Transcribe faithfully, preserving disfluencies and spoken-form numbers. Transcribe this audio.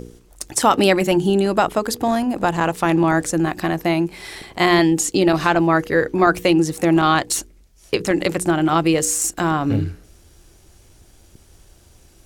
taught me everything he knew about focus pulling, about how to find marks and that kind of thing, and you know how to mark your mark things if they're not if they're if it's not an obvious um, mm.